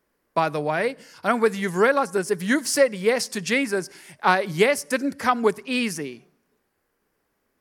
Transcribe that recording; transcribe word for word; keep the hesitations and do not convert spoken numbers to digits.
by the way. I don't know whether you've realized this. If you've said yes to Jesus, uh, yes didn't come with easy.